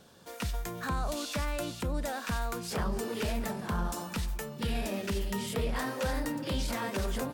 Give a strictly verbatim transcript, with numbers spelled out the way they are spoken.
豪宅住得好，小屋也能好，夜里睡安稳，比啥都重。